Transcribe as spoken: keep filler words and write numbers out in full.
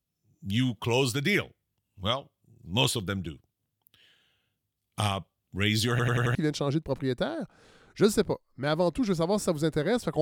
you close the deal. Well, most of them do. Uh, raise your... Qui vient de changer de propriétaire? Je ne sais pas. Mais avant tout, je veux savoir si ça vous intéresse. Fait qu'on